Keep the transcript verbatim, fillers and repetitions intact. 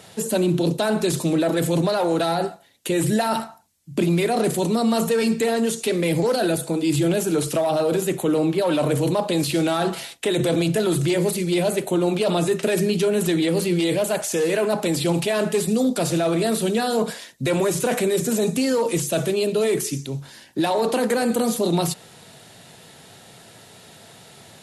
tan importantes como la reforma laboral, que es la primera reforma en más de veinte años que mejora las condiciones de los trabajadores de Colombia, o la reforma pensional que le permite a los viejos y viejas de Colombia, a más de tres millones de viejos y viejas, acceder a una pensión que antes nunca se la habrían soñado, demuestra que en este sentido está teniendo éxito. La otra gran transformación